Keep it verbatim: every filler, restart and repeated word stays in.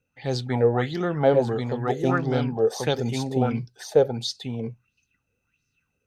Has been a regular member of the England sevens team.